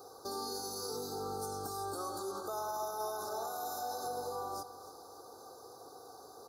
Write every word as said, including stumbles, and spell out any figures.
No goodbyes.